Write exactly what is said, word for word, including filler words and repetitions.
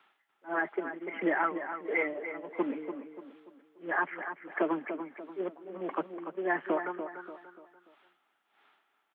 laakiin lixdii caawa kun iyo afar toban sidaas oo dhan